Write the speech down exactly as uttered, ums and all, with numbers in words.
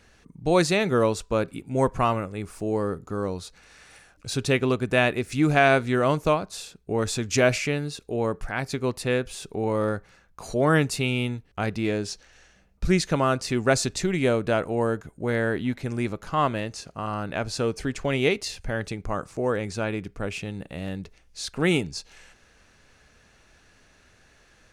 boys and girls, but more prominently for girls. So take a look at that. If you have your own thoughts or suggestions or practical tips or quarantine ideas, please come on to restitudio dot org, where you can leave a comment on episode three twenty-eight, Parenting Part four, Anxiety, Depression, and Screens.